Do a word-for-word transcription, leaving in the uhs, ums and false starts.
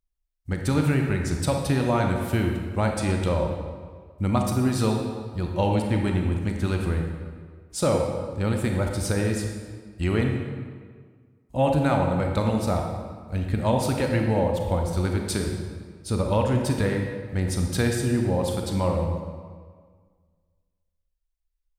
McDelivery brings a top-tier line of food right to your door. No matter the result, you'll always be winning with McDelivery. So, the only thing left to say is, you in? Order now on the McDonald's app, and you can also get rewards points delivered too, so that ordering today means some tasty rewards for tomorrow.